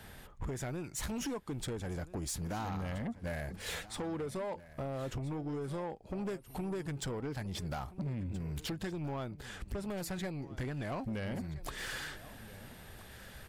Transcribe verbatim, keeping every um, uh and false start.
회사는 상수역 근처에 자리 잡고 있습니다. 네. 네. 서울에서 어, 종로구에서 홍대 홍대 근처를 다니신다. 음. 음, 출퇴근 뭐 한 플러스 마이너스 한 시간 되겠네요. 네. 음.